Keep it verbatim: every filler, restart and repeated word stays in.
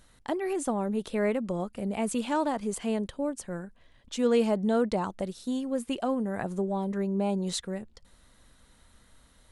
Under his arm he carried a book, and as he held out his hand towards her, Julia had no doubt that he was the owner of the wandering manuscript.